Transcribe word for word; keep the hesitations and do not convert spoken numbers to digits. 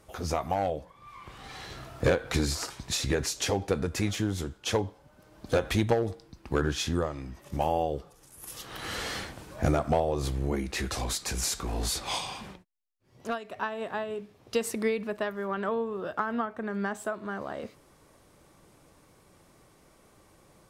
Because that mall. Yeah, because she gets choked at the teachers or choked at people. Where does she run? Mall. And that mall is way too close to the schools. Like, I, I disagreed with everyone. Oh, I'm not going to mess up my life.